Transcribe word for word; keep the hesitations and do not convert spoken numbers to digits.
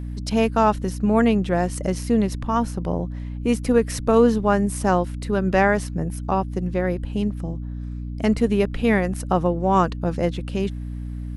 To take off this morning dress as soon as possible is to expose oneself to embarrassments often very painful, and to the appearance of a want of education.